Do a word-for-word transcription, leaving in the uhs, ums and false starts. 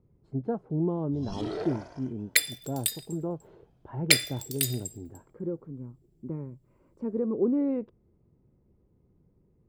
진짜 속마음이 나올 수 있으니까 조금 더 봐야겠다 이런 생각입니다. 그렇군요. 네. 자, 그러면 오늘